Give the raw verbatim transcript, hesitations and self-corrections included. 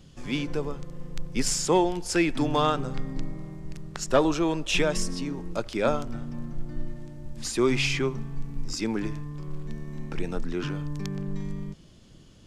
Витого из солнца и тумана стал уже он частью океана, все еще земле принадлежат.